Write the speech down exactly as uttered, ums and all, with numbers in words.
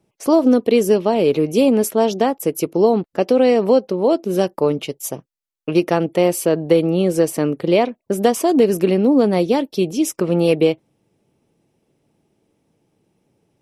словно призывая людей наслаждаться теплом, которое вот-вот закончится. Виконтесса Дениза Сен-Клер с досадой взглянула на яркий диск в небе